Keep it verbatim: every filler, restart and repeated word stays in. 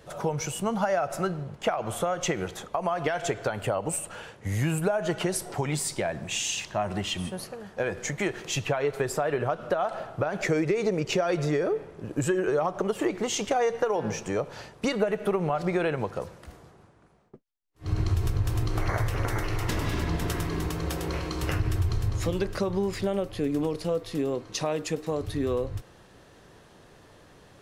Komşusunun hayatını kabusa çevirdi. Ama gerçekten kabus. Yüzlerce kez polis gelmiş kardeşim. Düşünsene. Evet, çünkü şikayet vesaire öyle. Hatta ben köydeydim iki ay diyor. Hakkımda sürekli şikayetler olmuş diyor. Bir garip durum var. Bir görelim bakalım. Fındık kabuğu falan atıyor, yumurta atıyor, çay çöpe atıyor.